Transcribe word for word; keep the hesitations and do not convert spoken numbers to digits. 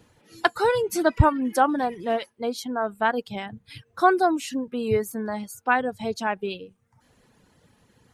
According to the problem-dominant no- nation of Vatican, condoms shouldn't be used in the spite of H I V.